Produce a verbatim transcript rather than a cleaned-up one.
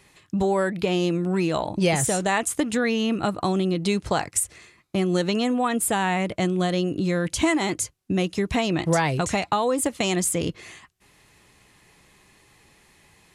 board game real. Yes. So that's the dream of owning a duplex and living in one side and letting your tenant make your payment. Right. Okay. Always a fantasy.